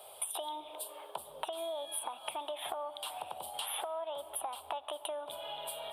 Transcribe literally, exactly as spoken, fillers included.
sixteen, three eights are twenty-four, four eights are thirty-two,